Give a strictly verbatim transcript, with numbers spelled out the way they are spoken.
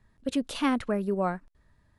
But you can't where you are.